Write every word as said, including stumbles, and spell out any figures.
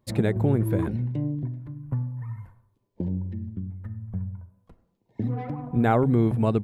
Disconnect cooling fan. Now remove motherboard